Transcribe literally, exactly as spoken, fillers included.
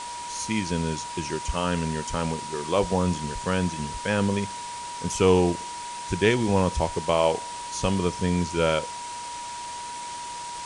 season is, is your time, and your time with your loved ones and your friends and your family. And so today we want to talk about some of the things that